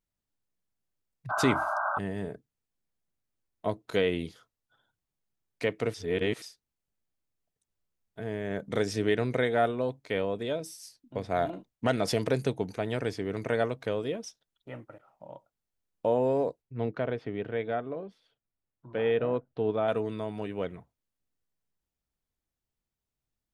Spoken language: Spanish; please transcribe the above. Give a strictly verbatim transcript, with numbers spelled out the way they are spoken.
Sí. Eh, ok. ¿Qué prefieres? Eh, ¿recibir un regalo que odias? O sea, Ujú. bueno, siempre en tu cumpleaños recibir un regalo que odias. Siempre. Oh, O nunca recibir regalos, vale. pero tú dar uno muy bueno.